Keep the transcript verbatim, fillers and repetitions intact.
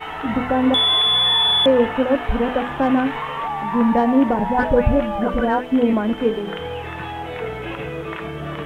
दुकानदार एकडे फिरत असताना गुंडांनी बाजारपेठेत घबराट निर्माण केली.